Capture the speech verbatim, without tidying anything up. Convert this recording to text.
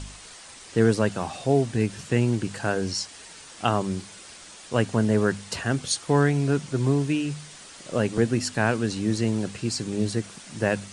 there was like a whole big thing because, um, like when they were temp scoring the, the movie, like Ridley Scott was using a piece of music that